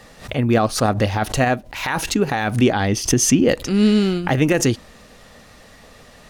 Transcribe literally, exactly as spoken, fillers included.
And we also have they have to have have to have the eyes to see it. Mm. I think that's a